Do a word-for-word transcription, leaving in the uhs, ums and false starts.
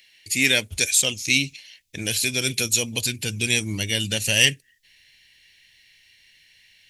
كتيرة بتحصل فيه، انك تقدر انت تظبط انت الدنيا بالمجال ده، فاهم؟